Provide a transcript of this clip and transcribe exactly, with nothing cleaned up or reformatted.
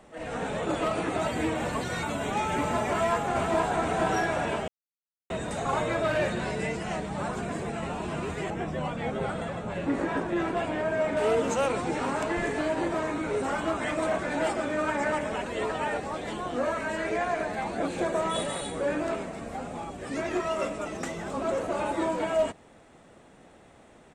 sir उसके बाद